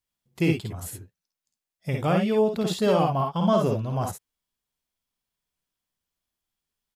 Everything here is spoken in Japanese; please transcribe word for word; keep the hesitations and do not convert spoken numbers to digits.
ていきます。概要としては、まあ、Amazon のまあ